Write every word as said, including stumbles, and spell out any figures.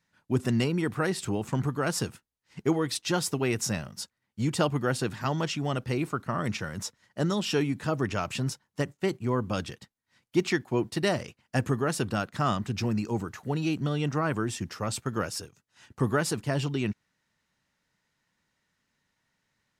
with the Name Your Price tool from Progressive. It works just the way it sounds. You tell Progressive how much you want to pay for car insurance, and they'll show you coverage options that fit your budget. Get your quote today at Progressive dot com to join the over twenty-eight million drivers who trust Progressive. Progressive Casualty Insurance.